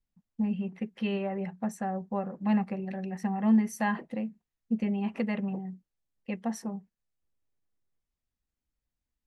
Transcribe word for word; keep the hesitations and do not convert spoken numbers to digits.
Me dijiste que habías pasado por, bueno, que la relación era un desastre y tenías que terminar. ¿Qué pasó?